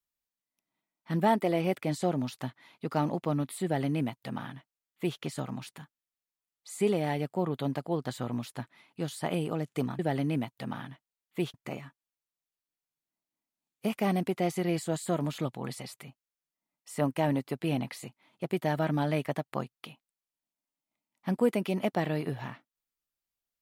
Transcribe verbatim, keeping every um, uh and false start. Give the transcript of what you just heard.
Hän vääntelee hetken sormusta, joka on uponnut syvälle nimettömään, vihkisormusta. Sileää ja korutonta kultasormusta, jossa ei ole timan syvälle nimettömään, vihtejä. Ehkä hänen pitäisi riisua sormus lopullisesti. Se on käynyt jo pieneksi ja pitää varmaan leikata poikki. Hän kuitenkin epäröi yhä.